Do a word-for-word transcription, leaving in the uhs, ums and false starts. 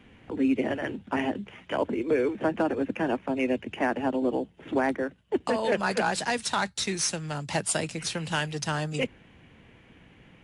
lead in, and I had stealthy moves. I thought it was kind of funny that the cat had a little swagger. Oh, my gosh. I've talked to some um, pet psychics from time to time.